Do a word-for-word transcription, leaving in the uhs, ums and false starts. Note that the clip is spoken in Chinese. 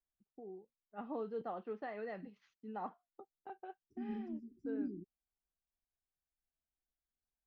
吐，然后就导致我现在有点被洗脑。嗯，对，